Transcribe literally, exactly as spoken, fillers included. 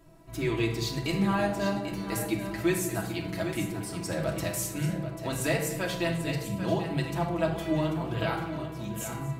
theoretischen Inhalte, es gibt Quiz nach jedem Kapitel zum selber testen und selbstverständlich die Noten mit Tabulaturen und Randnotizen.